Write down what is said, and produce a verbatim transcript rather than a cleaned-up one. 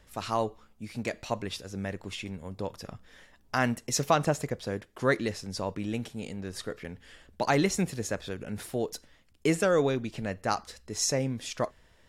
for how you can get published as a medical student or doctor. And it's a fantastic episode, great listen, so I'll be linking it in the description. But I listened to this episode and thought, is there a way we can adapt the same structure